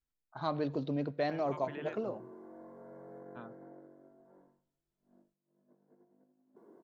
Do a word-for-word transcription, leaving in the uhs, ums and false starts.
हाँ बिल्कुल, तुम एक पेन पेन और कॉपी ले कॉपी रख लो। लेता हूँ। हाँ।